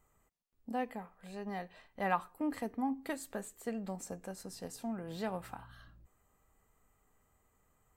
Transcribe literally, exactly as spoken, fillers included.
D'accord, génial. Et alors concrètement, que se passe-t-il dans cette association, le Gyrophare?